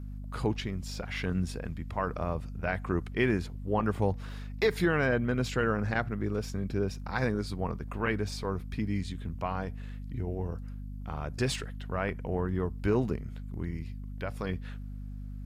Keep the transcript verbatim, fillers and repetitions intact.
coaching sessions and be part of that group. It is wonderful. If you're an administrator and happen to be listening to this, I think this is one of the greatest sort of P Ds you can buy your uh, district, right, or your building. We definitely